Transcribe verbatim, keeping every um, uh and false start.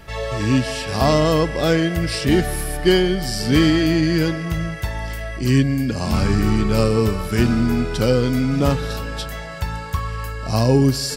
Ich hab ein Schiff gesehen in einer Winternacht aus